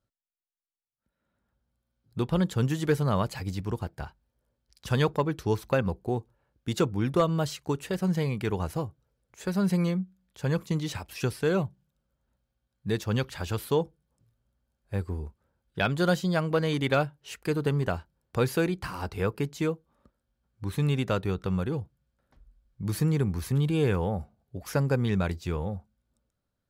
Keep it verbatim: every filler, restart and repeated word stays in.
노파는 전주집에서 나와 자기 집으로 갔다. 저녁밥을 두어 숟갈 먹고 미처 물도 안 마시고 최 선생에게로 가서 최 선생님, 저녁 진지 잡수셨어요? 내 저녁 자셨소? 에구, 얌전하신 양반의 일이라 쉽게도 됩니다. 벌써 일이 다 되었겠지요? 무슨 일이 다 되었단 말이오? 무슨 일은 무슨 일이에요? 옥상감 일 말이지요.